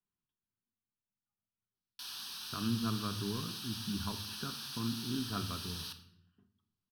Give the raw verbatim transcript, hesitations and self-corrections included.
San Salvador ist die Hauptstadt von El Salvador.